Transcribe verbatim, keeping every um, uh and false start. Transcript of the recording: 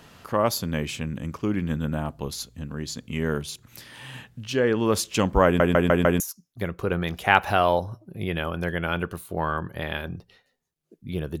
across the nation, including in Annapolis in recent years. Jay, let's jump right in. It's going to put them in cap hell, you know, and they're going to underperform. And, you know, the